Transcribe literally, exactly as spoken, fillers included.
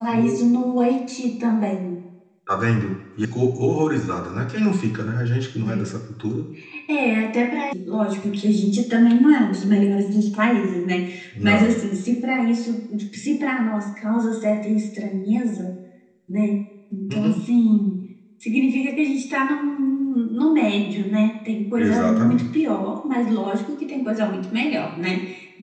Ah, isso no Haiti também. Tá vendo? E ficou horrorizada, né? Quem não fica, né? A gente que não é dessa cultura. É, até pra. Lógico que a gente também não é um dos melhores dos países, né? Mas Não. assim, se pra isso, se pra nós causa certa estranheza, né? Então, Uhum. assim, significa que a gente tá no, no médio, né? Tem coisa muito Exatamente. pior, mas lógico que tem coisa muito melhor, né?